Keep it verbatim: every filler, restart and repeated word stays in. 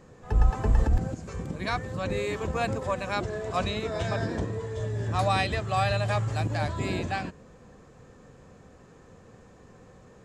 สวัสดีครับสวัสดีเพื่อนๆทุกคนนะครับตอนนี้ผมมาถึงฮาวายเรียบร้อยแล้วนะครับหลังจากที่นั่ง